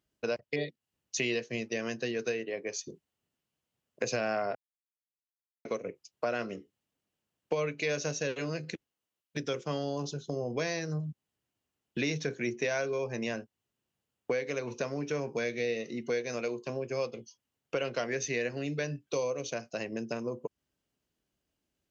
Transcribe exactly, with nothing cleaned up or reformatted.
La verdad es que sí, definitivamente yo te diría que sí. O sea, correcto, para mí. Porque, o sea, ser un escritor famoso es como, bueno, listo, escribiste algo, genial. Puede que le guste a muchos o puede que, y puede que no le guste a muchos otros. Pero en cambio, si eres un inventor, o sea, estás inventando